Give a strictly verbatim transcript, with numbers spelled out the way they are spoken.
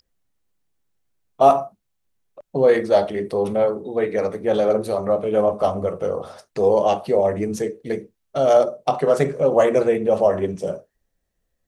हाँ, वही exactly exactly. तो मैं वही कह रहा था कि अलग अलग जॉनरा पे जब आप काम करते हो तो आपकी ऑडियंस एक लाइक आपके पास एक वाइडर रेंज ऑफ ऑडियंस है।